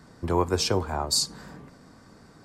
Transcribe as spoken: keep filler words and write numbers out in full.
window of the show house.